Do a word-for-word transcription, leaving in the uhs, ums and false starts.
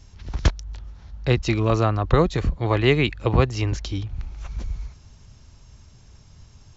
Эти глаза напротив. Валерий Ободзинский.